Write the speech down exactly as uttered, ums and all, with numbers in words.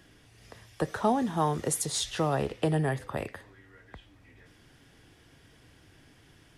The Cohen home is destroyed in an earthquake.